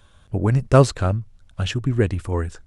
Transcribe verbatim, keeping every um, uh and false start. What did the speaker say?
But when it does come, I shall be ready for it.